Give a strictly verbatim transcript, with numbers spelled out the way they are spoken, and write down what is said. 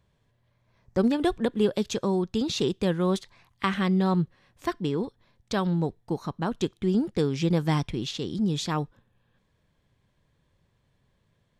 Tổng giám đốc W H O tiến sĩ Tedros Adhanom phát biểu trong một cuộc họp báo trực tuyến từ Geneva, Thụy Sĩ như sau.